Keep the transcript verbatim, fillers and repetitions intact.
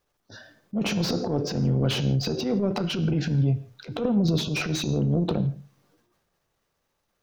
Очень высоко оцениваю ваши инициативы, а также брифинги, которые мы заслушали сегодня утром.